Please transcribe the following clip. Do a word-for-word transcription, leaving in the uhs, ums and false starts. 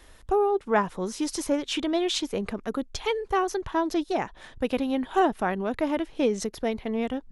Poor old Raffles used to say that she diminished his income a good ten thousand pounds a year by getting in her fine work ahead of his, explained Henrietta.